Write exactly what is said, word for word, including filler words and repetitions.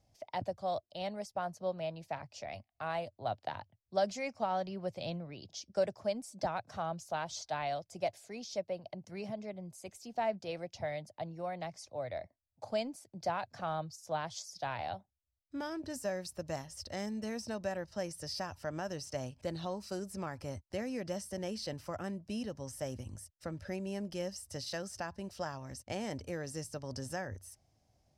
ethical, and responsible manufacturing. I love that. Luxury quality within reach. Go to quince.com slash style to get free shipping and three sixty-five day returns on your next order. Quince.com slash style. Mom deserves the best, and there's no better place to shop for Mother's Day than Whole Foods Market. They're your destination for unbeatable savings, from premium gifts to show-stopping flowers and irresistible desserts.